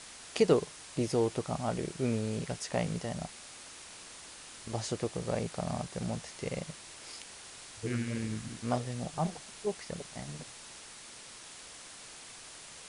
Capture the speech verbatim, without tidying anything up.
けどリゾート感ある海が近いみたいな場所とかがいいかなって思ってて、うーん、まあでもあんま遠くてもね、